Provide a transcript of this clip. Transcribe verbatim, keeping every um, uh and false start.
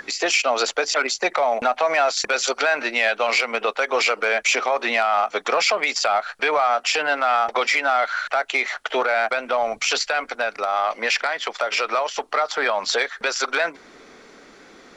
ze specjalistyką, natomiast bezwzględnie dążymy do tego, żeby przychodnia w Groszowicach była czynna w godzinach takich, które będą przystępne dla mieszkańców, także dla osób pracujących, bezwzględnie